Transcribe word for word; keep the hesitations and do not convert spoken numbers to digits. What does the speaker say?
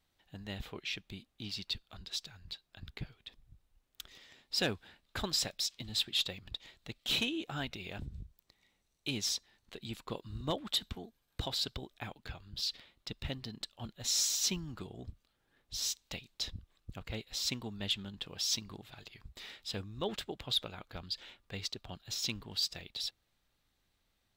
and therefore it should be easy to understand and code. So, concepts in a switch statement. The key idea is that you've got multiple possible outcomes dependent on a single state. Okay, a single measurement or a single value. So multiple possible outcomes based upon a single state.